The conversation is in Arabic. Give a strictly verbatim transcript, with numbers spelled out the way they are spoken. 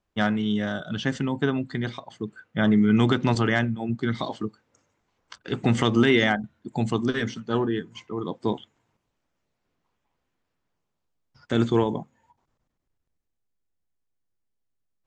يعني آه، انا شايف ان هو كده ممكن يلحق افريقيا، يعني من وجهة نظري يعني ان هو ممكن يلحق افريقيا. الكونفدرالية، يعني الكونفدرالية مش الدوري، مش دوري الابطال. تالت ورابع.